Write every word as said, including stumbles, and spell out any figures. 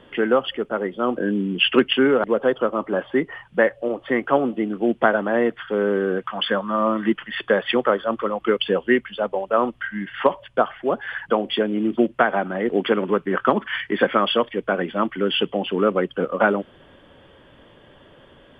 que lorsque, par exemple, une structure doit être remplacée, ben, on tient compte des nouveaux paramètres euh, concernant les précipitations, par exemple, que l'on peut observer, plus abondantes, plus fortes parfois. Donc, il y a des nouveaux paramètres auxquels on doit tenir compte et ça fait en sorte que, par exemple, là, ce ponceau-là va être rallongé.